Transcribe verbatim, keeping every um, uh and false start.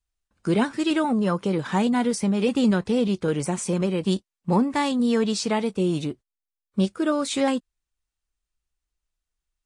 グラフ理論におけるハイナルセメレディの定理とルザセメレディ問題により知られている。ミクローシュアイ